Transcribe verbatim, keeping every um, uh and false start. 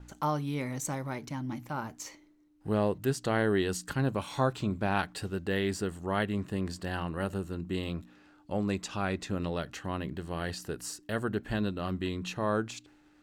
all year as I write down my thoughts. Well, this diary is kind of a harking back to the days of writing things down rather than being only tied to an electronic device that's ever dependent on being charged